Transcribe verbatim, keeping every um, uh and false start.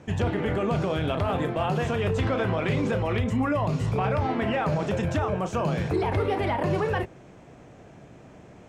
Yo que pico loco en la radio, ¿vale? Soy el chico de Molins, de Molins Moulons. Varón me llamo, yo te llamo, soy la rubia de la radio, voy mar...